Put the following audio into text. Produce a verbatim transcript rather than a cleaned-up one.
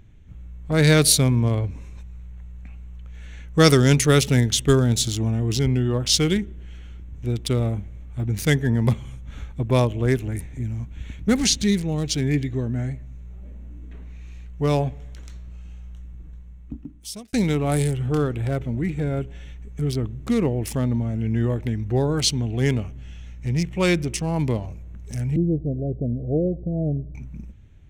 I had some uh, rather interesting experiences when I was in New York City that uh, I've been thinking about, about lately, you know. Remember Steve Lawrence and Eydie Gormé? Well, something that I had heard happened, we had, it was a good old friend of mine in New York named Boris Molina, and he played the trombone, and he was like an old-time